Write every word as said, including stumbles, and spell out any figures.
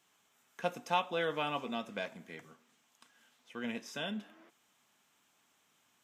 Cut the top layer of vinyl but not the backing paper. So we're going to hit send.